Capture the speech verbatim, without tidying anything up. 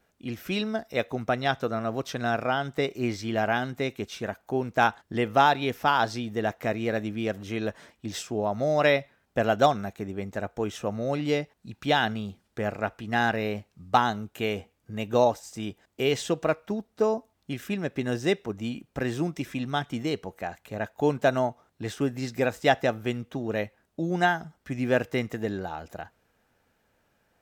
Il film è accompagnato da una voce narrante esilarante che ci racconta le varie fasi della carriera di Virgil, il suo amore per la donna che diventerà poi sua moglie, i piani per rapinare banche, negozi e soprattutto il film è pieno zeppo di presunti filmati d'epoca che raccontano le sue disgraziate avventure, una più divertente dell'altra.